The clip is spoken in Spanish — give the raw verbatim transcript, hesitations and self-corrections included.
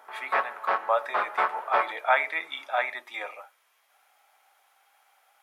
Clasifican en combate de tipo aire-aire y aire-tierra.